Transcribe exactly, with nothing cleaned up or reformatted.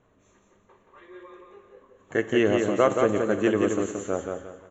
Какие государства не входили в СССР?